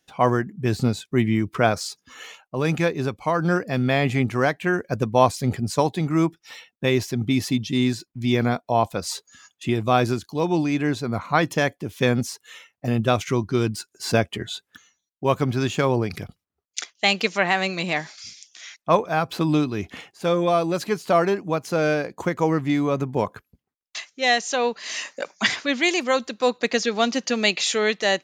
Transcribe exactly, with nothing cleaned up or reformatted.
Harvard Business Review Press. Alinka is a partner and managing director at the Boston Consulting Group, based in B C G's Vienna office. She advises global leaders in the high-tech, defense, and industrial goods sectors. Welcome to the show, Alinka. Thank you for having me here. Oh, absolutely. So uh, let's get started. What's a quick overview of the book? Yeah, so we really wrote the book because we wanted to make sure that